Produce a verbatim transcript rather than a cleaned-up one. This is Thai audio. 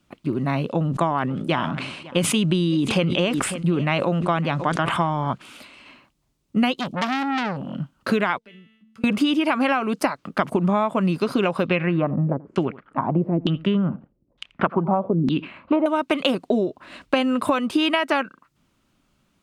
อยู่ในองค์กรอย่าง เอส ซี บี เท็น เอ็กซ์ อยู่ในองค์กรอย่างปตท.ในอีกด้านหนึ่งคือเราเป็นพื้นที่ที่ทำให้เรารู้จักกับคุณพ่อคนนี้ก็คือเราเคยไปเรียนหลักสูตรดีไซน์ทิงกิ้งกับคุณพ่อคนนี้เรียกได้ว่าเป็นเอกอุเป็นคนที่น่าจะ